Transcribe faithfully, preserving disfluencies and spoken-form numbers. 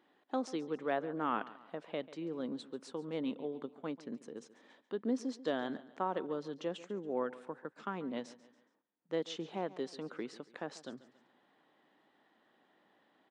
Elsie would rather not have had dealings with so many old acquaintances, but Missus Dunn thought it was a just reward for her kindness that she had this increase of custom.